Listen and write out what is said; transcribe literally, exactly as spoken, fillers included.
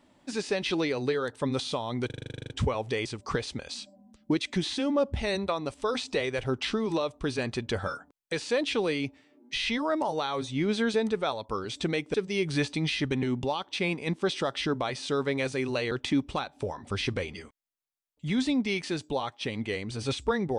This is essentially a lyric from the song The Twelve Days of Christmas, which Kusuma penned on the first day that her true love presented to her. Essentially, Shirem allows users and developers to make use of the existing Shiba Inu blockchain infrastructure by serving as a Layer two platform for Shiba Inu. Using DeX's blockchain games as a springboard